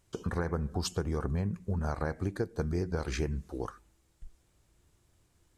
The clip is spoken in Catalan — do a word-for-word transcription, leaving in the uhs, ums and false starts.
Reben posteriorment una rèplica també d'argent pur.